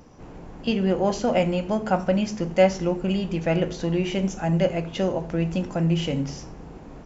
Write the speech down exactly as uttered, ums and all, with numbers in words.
it will also enable companies to test locally developed solutions under actual operating conditions